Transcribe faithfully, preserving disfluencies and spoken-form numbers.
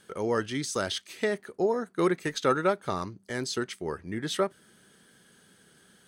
org slash kick or go to kickstarter dot com and search for New Disrupt.